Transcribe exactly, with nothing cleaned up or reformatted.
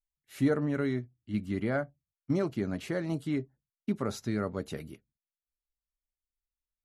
Фермеры, егеря, мелкие начальники и простые работяги.